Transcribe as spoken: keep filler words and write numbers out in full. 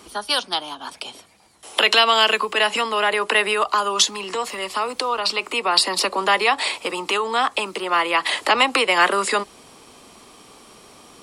Nerea Vázquez. Reclaman a recuperación do horario previo a dos mil doce, dezaoito horas lectivas en secundaria e vinte e unha en primaria. Tamén piden a reducción